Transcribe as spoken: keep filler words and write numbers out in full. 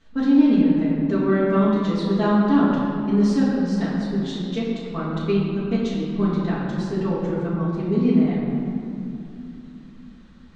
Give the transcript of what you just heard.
But in any event there were advantages without doubt in the circumstance which subjected one to being perpetually pointed out as the daughter of a multi millionaire.